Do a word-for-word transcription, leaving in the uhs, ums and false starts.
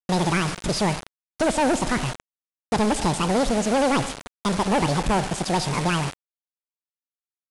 Maybe did I, to be sure. He was so loose a talker. Yet in this case I believe he was really right, and that nobody had probed the situation of the island.